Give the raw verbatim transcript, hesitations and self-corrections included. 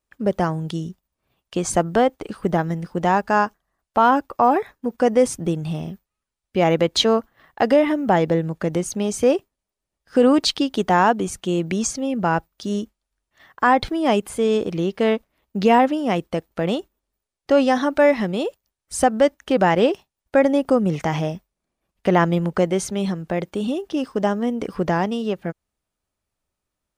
بتاؤں گی کہ سبت خداوند خدا کا پاک اور مقدس دن ہے۔ پیارے بچوں، اگر ہم بائبل مقدس میں سے خروج کی کتاب اس کے بیسویں باب کی آٹھویں آیت سے لے کر گیارہویں آیت تک پڑھیں تو یہاں پر ہمیں سبت کے بارے پڑھنے کو ملتا ہے۔ کلام مقدس میں ہم پڑھتے ہیں کہ خداوند خدا نے یہ فرمایا